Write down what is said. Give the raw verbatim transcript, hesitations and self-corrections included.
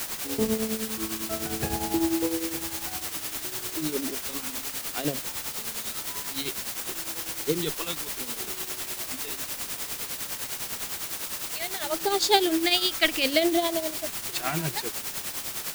ఏం చెప్తాను ఆయన ఏ- ఏం చెప్పలేకపోతున్నాను అంతే. ఏమైనా అవకాశాలు ఉన్నాయి ఇక్కడికి వెళ్ళండి రా అని ఏమైనా చెప్తున్నారా? చాలా చెప్పు